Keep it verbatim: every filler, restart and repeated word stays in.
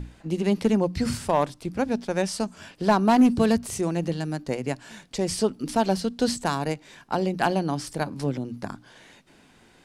diventeremo più forti proprio attraverso la manipolazione della materia, cioè so- farla sottostare alle, alla nostra volontà.